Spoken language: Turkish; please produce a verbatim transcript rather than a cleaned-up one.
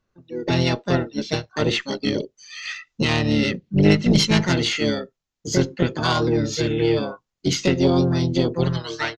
diyor, ben yaparım diyor, sen karışma diyor. Yani milletin işine karışıyor. Zırt pırt ağlıyor, zırlıyor. İstediği olmayınca burnumuzdan